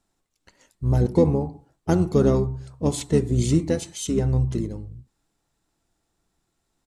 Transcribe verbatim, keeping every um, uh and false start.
Malkomo ankoraŭ ofte vizitas sian onklinon.